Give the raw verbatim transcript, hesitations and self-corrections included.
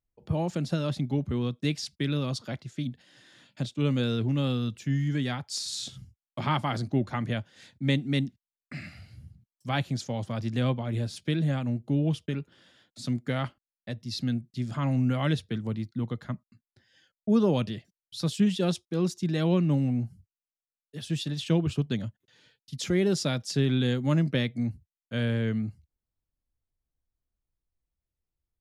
Og på offense havde også en god periode. Dix spillede også rigtig fint. Han slutter med et hundrede og tyve yards, og har faktisk en god kamp her. Men, men Vikings forsvar, de laver bare de her spil her, nogle gode spil, som gør, at de, de har nogle nørlespil, hvor de lukker kampen. Udover det, så synes jeg også, Bills, de laver nogle, jeg synes, det er lidt sjove beslutninger. De traded sig til uh, running backen, øh,